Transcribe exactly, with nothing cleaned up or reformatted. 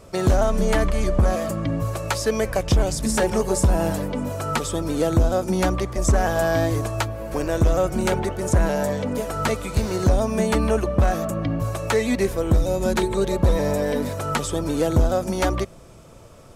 Me love me, I give back. Say make I trust, we say no go slide. Cause when me I love me, I'm deep inside. When I love me, I'm deep inside. Yeah, make you give me love, man, you no look back. Tell you they for love, I they go the bad. Cause when me I love me, I'm deep.